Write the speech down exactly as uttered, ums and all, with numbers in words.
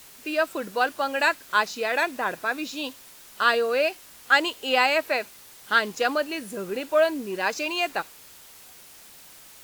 भारतीय फुटबॉल पंगडाक आशियाडांत धाडपाविशीं आय ओ ए आनी ए आय एफ एफ हांचे मदली झगडीं पळोवन निराशेणी येता.